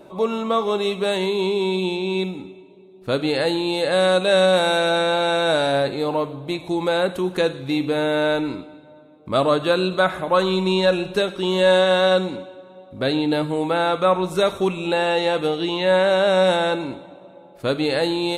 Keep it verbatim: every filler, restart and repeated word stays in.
المغربين فبأي آلاء ربكما تكذبان مرج البحرين يلتقيان بينهما برزخ لا يبغيان فبأي